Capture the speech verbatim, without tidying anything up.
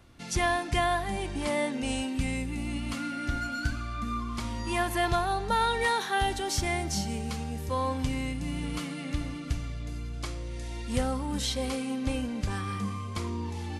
将改变命运，要在茫茫人海中掀起风雨。有谁明白